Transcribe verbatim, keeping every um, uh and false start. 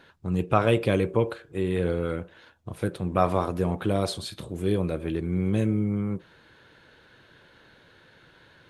On est pareil qu'à l'époque et euh, en fait, on bavardait en classe, on s'est trouvés, on avait les mêmes